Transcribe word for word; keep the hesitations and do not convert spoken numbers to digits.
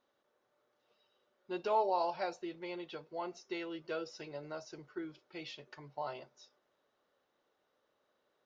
Nadolol has the advantage of once-daily dosing and thus improved patient compliance.